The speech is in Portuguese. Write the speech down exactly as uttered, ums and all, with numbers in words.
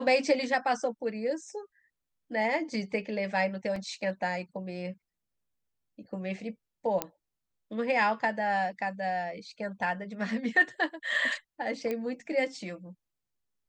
Realmente ele já passou por isso, né? De ter que levar e não ter onde esquentar e comer e comer frio. Pô, um real cada, cada esquentada de marmita. Achei muito criativo.